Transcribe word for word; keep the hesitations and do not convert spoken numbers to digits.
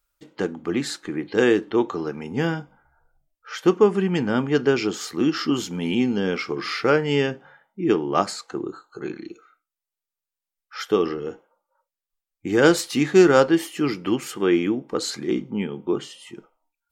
так близко витает около меня, что по временам я даже слышу змеиное шуршание и ласковых крыльев. Что же, я с тихой радостью жду свою последнюю гостью.